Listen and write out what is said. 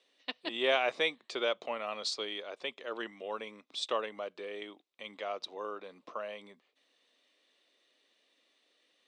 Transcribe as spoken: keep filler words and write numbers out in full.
Yeah, I think to that point, honestly, I think every morning starting my day in God's Word and praying